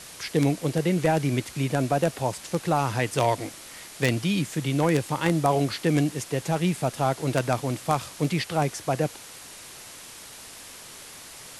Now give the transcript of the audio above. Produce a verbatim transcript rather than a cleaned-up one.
Stimmung unter den Verdi-Mitgliedern bei der Post für Klarheit sorgen. Wenn die für die neue Vereinbarung stimmen, ist der Tarifvertrag unter Dach und Fach und die Streiks bei der